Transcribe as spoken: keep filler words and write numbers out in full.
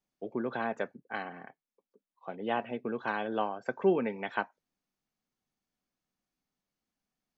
โอ้ คุณลูกค้าอาจจะ อ่า ขออนุญาตให้คุณลูกค้ารอสักครู่หนึ่งนะครับ